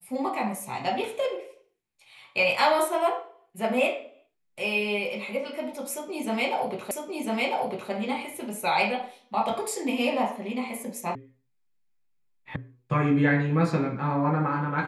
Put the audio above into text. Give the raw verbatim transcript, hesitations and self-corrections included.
مفهومك عن السعادة بيختلف. يعني أنا مثلًا زمان آآ الحاجات اللي كانت بتبسطني زمان أو بتبسطني زمان أو بتخلّيني أحس بالسعادة، ما أعتقدش إن هي اللي هتخلّيني أحس بالسعادة. طيب يعني مثلًا آه، وأنا مع أنا معاك